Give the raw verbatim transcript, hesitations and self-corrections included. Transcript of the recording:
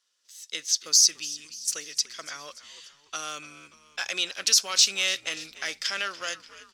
it's supposed to be slated to come out. Um, I I mean, I'm just watching it, and I kind of read.